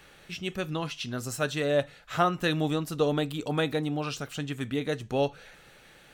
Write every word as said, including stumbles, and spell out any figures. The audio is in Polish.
jakieś niepewności, na zasadzie Hunter mówiący do Omegi, Omega, nie możesz tak wszędzie wybiegać, bo